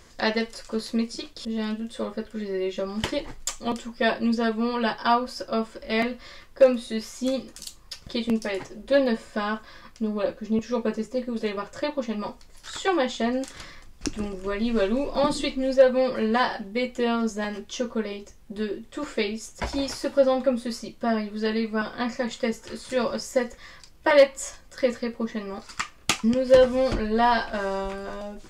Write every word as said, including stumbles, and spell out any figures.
Adepte Cosmétiques. J'ai un doute sur le fait que je les ai déjà montés. En tout cas, nous avons la House of Elle comme ceci, qui est une palette de neuf fards. Donc voilà, que je n'ai toujours pas testé, que vous allez voir très prochainement sur ma chaîne. Donc voilà, voilà. Ensuite, nous avons la Better Than Chocolate de Too Faced, qui se présente comme ceci. Pareil, vous allez voir un crash test sur cette palette très très prochainement. Nous avons la euh,